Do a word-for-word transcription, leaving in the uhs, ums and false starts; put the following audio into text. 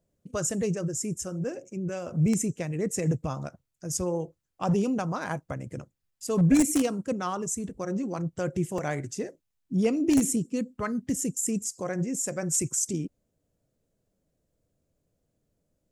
percentage of the seats வந்து இந்த B C candidates எடுப்பாங்க. ஸோ அதையும் நம்ம ஆட் பண்ணிக்கணும். ஸோ பிசிஎம்க்கு நாலு சீட் குறைஞ்சி ஒன் தேர்ட்டி ஃபோர் ஆயிடுச்சு. எம்பிசிக்கு டுவெண்ட்டி சிக்ஸ் சீட்ஸ் குறைஞ்சி செவன் சிக்ஸ்டி.